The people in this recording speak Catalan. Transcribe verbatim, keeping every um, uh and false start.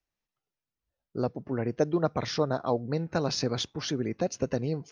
La popularitat d'una persona augmenta les seves possibilitats de tenir influència.